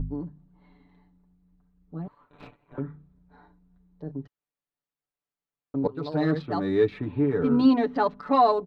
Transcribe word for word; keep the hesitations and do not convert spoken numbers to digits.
What? Doesn't. Well, just answer me. Is she here? Demean herself, crawled.